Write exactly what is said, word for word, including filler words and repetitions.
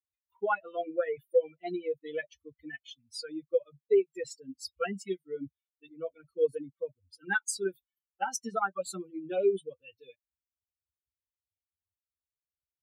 quite a long way from any of the electrical connections. So you've got a big distance, plenty of room that you're not going to cause any problems. And that's sort of, that's designed by someone who knows what they're doing.